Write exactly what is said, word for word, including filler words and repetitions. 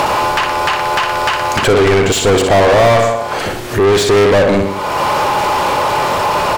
until the unit displays power off. Release the A button.